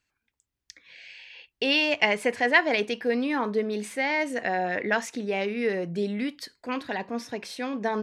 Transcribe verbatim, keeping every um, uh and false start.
Et euh, cette réserve, elle a été connue en deux mille seize euh, lorsqu'il y a eu euh, des luttes contre la construction d'un